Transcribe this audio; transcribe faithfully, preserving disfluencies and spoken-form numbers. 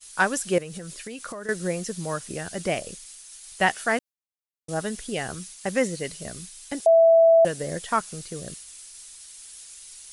I was giving him three-quarter grains of morphia a day. That Friday at eleven p m, I visited him and stood there talking to him.